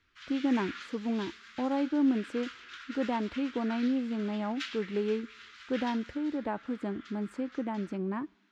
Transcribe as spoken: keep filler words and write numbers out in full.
थि गोनां सुबुङा अरायबो मोनसे गोदान थै गनायनि जेंनायाव गोग्लैयै गोदान थै रोदाफोरजों मोनसे गोदान जेंना